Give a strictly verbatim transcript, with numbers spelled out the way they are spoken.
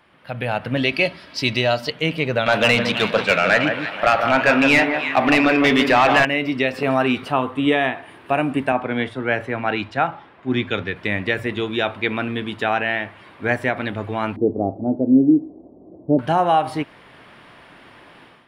खब्बे हाथ में लेके सीधे हाथ से एक एक दाना गणेश जी के ऊपर चढ़ाना है जी। प्रार्थना करनी है, अपने मन में विचार लाने हैं जी। जैसे हमारी इच्छा होती है परम पिता परमेश्वर वैसे हमारी इच्छा पूरी कर देते हैं। जैसे जो भी आपके मन में विचार हैं वैसे अपने भगवान से प्रार्थना करनी है जी, श्रद्धा भाव से।